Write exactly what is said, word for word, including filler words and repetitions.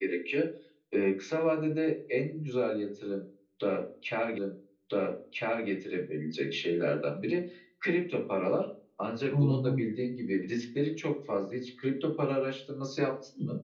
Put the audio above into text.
gerekiyor. E, kısa vadede en güzel yatırım da kar da kar getirebilecek şeylerden biri kripto paralar. Ancak bunun da Hmm. bildiğin gibi riskleri çok fazla. Hiç kripto para araştırması yaptın mı?